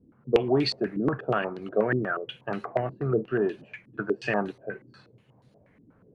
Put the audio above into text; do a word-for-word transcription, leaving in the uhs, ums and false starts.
but wasted no time in going out and crossing the bridge to the sand-pits.